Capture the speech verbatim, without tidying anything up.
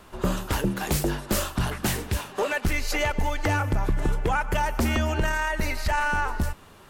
Unatishia kujamba wakati unalisha.